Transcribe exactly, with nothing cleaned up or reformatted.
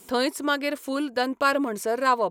थंयच मागीर फूल दनपार म्हणसर रावप.